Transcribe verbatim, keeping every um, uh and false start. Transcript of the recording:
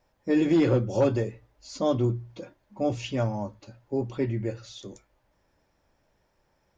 Elvire brodait, sans doute, confiante, auprès du berceau.